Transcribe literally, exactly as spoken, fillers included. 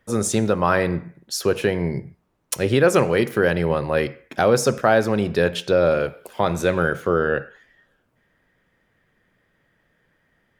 doesn't seem to mind switching. Like, he doesn't wait for anyone. Like, I was surprised when he ditched uh, Hans Zimmer for